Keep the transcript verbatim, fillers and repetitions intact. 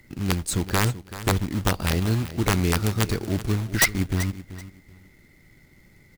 Zucker werden über einen oder mehrere der oben beschriebenen